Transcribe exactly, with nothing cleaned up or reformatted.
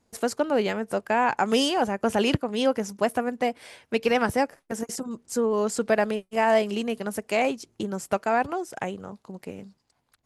después cuando ya me toca a mí, o sea, con salir conmigo, que supuestamente me quiere demasiado, que soy su, su súper amiga de en línea y que no sé qué, y, y nos toca vernos, ahí no, como que